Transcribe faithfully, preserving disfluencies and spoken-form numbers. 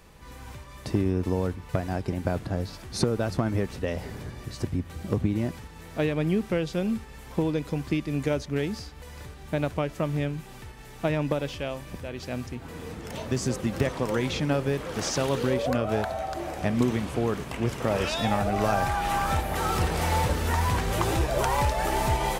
to the Lord by not getting baptized. So that's why I'm here today, is to be obedient. I am a new person, whole and complete in God's grace, and apart from Him, I am but a shell that is empty. This is the declaration of it, the celebration of it, and moving forward with Christ in our new life.